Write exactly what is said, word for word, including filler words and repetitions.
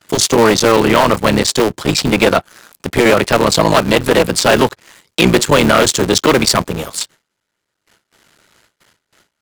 full stories early on of when they're still piecing together the periodic table, and someone like Medvedev would say, look, in between those two, there's got to be something else.